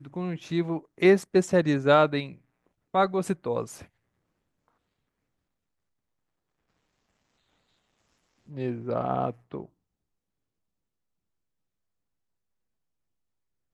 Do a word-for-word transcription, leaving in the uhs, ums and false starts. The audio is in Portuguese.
cognitivo especializada em fagocitose. Exato.